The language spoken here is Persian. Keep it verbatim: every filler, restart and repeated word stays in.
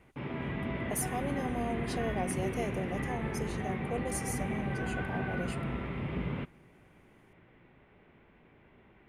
پس همین آمار میشه به وضعیت عدالت آموزشی در کل سیستم آموزش و پرورش بود.